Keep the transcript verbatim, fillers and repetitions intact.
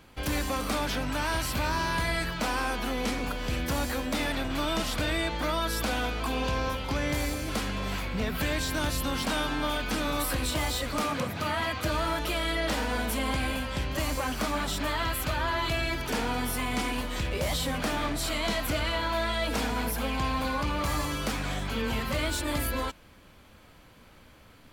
Ты похожа на своих подруг, только мне не нужны просто куклы. Мне вечность нужна, мой друг. Встречающий клубы в потоке людей. Ты похож на своих друзей. Еще громче делаю звук. Мне вечность нужна.